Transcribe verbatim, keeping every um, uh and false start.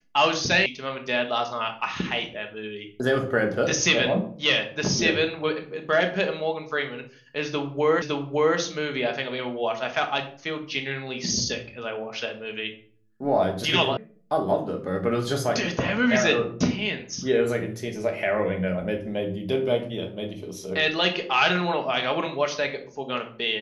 I was saying to mum and dad last night, I hate that movie. Is that with Brad Pitt? The Seven. Yeah, The Seven. Yeah. Brad Pitt and Morgan Freeman is the worst, the worst movie I think I've ever watched. I felt, I feel genuinely sick as I watched that movie. Why? Just Do you not like? I loved it, bro, but it was just like, dude, that movie's intense. Yeah, it was like intense. It was like harrowing. Though, like made, made you did back. Yeah, made you feel sick. And like, I didn't want to. Like, I wouldn't watch that before going to bed.